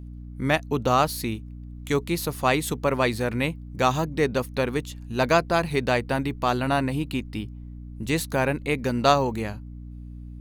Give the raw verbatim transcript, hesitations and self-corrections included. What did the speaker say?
ਮੈਂ ਉਦਾਸ ਸੀ ਕਿਉਂਕਿ ਸਫ਼ਾਈ ਸੁਪਰਵਾਈਜ਼ਰ ਨੇ ਗਾਹਕ ਦੇ ਦਫ਼ਤਰ ਵਿੱਚ ਲਗਾਤਾਰ ਹਦਾਇਤਾਂ ਦੀ ਪਾਲਣਾ ਨਹੀਂ ਕੀਤੀ, ਜਿਸ ਕਾਰਨ ਇਹ ਗੰਦਾ ਹੋ ਗਿਆ।